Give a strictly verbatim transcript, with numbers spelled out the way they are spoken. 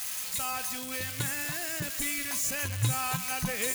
ताजुए में पीर से का नले